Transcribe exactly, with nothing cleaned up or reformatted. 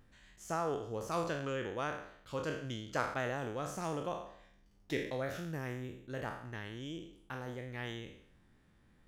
เศร้าโหเศร้าจังเลยบอกว่าเขาจะหนีจากไปแล้วหรือว่าเศร้าแล้วก็เก็บเอาไว้ข้างในระดับไหนอะไรยังไง